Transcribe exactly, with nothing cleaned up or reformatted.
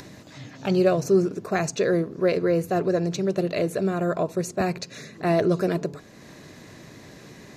And you'd also question or raise that within the chamber that it is a matter of respect, uh, looking at the